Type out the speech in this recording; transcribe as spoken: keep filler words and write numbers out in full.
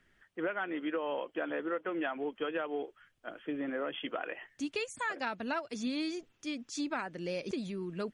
ဒီဘက်ကနေပြီးတော့ပြန်လည်ပြီးတော့တုံ့ပြန်ဖို့ပြောကြဖို့စီစဉ်နေတော့ရှိပါတယ်ဒီကိစ္စကဘယ်လောက်အရေးကြီးပါသလဲ E U လုပ်